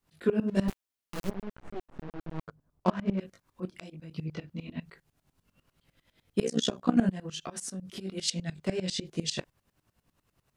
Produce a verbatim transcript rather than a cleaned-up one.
Különben ahelyett, hogy egybegyűjtetnének. Jézus a kananeus asszony kérésének teljesítése